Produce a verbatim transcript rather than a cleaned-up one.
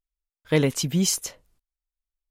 Relativist.